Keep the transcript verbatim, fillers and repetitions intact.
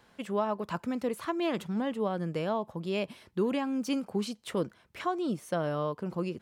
좋아하고 다큐멘터리 삼 일 정말 좋아하는데요. 거기에 노량진 고시촌 편이 있어요. 그럼 거기